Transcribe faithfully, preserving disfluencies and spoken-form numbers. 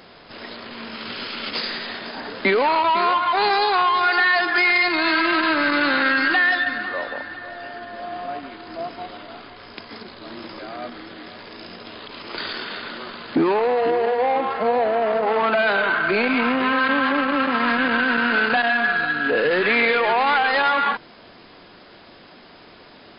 يوفون بالنذر يوفون بالنذر